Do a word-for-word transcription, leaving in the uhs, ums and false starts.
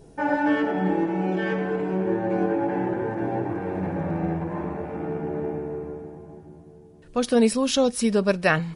Poštovani slušalci, dobar dan.